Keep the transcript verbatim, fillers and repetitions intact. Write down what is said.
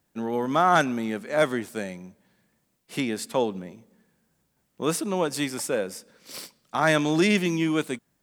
and will remind me of everything he has told me. Listen to what Jesus says. I am leaving you with a